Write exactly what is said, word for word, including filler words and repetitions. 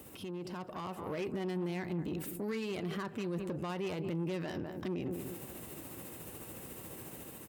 Can you top off right then and there and be free and happy with the body I'd been given? I mean,